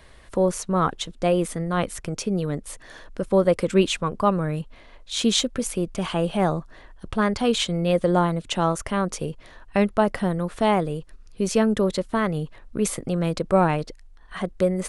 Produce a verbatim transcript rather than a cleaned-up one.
forced march of days and nights continuance before they could reach Montgomery, she should proceed to Hay Hill, a plantation near the line of Charles County, owned by Colonel Fairley, whose young daughter Fanny, recently made a bride, had been the